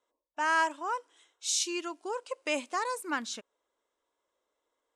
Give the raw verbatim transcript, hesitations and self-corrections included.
به هر حال شیر و گور که بهتر از من شکار.